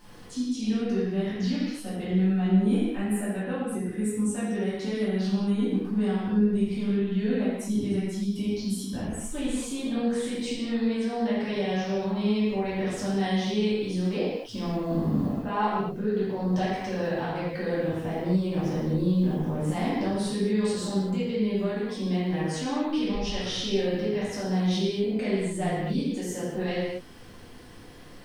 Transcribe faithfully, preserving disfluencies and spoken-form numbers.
Petit îlot de verdure qui s'appelle le Magnier. Anne Salvatore, vous êtes responsable de l'accueil à la journée. Vous pouvez un peu nous décrire le lieu, l'acti- les activités qui s'y passent? Oui, ici, donc, c'est une maison d'accueil à la journée pour les personnes âgées isolées qui n'ont pas ou peu de contact avec leur famille, leurs amis, leurs voisins. Dans ce lieu, ce sont des bénévoles qui mènent l'action, qui vont chercher des personnes âgées où qu'elles habitent. Ça peut être